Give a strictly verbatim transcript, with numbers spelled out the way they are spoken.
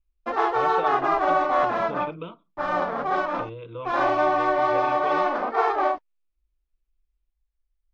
باشا انا ممكن اكتر اكله بحبها، آه، اللي هو مثلا زي الرنجة اللي انا باكلها.